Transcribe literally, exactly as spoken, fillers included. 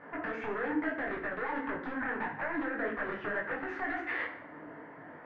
presidente territorial Joaquín Bandacoyo del Colegio de Profesores